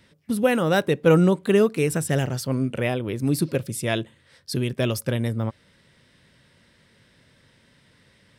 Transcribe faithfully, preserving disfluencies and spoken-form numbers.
Pues bueno, date, pero no creo que esa sea la razón real, güey. Es muy superficial subirte a los trenes nada más.